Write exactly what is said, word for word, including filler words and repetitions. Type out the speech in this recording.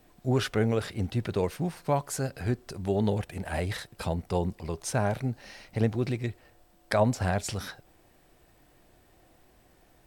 Ursprünglich in Dübendorf aufgewachsen, heute Wohnort in Eich, Kanton Luzern. Helene Budliger, ganz herzlich